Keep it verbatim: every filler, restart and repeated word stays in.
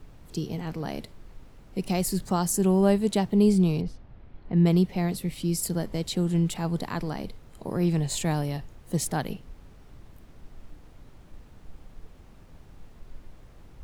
in Adelaide. The case was plastered all over Japanese news, and many parents refused to let their children travel to Adelaide, or even Australia, for study.